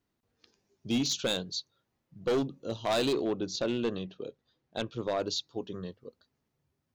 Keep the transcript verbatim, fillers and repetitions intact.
These strands build a highly ordered cellular network and provide a supporting network.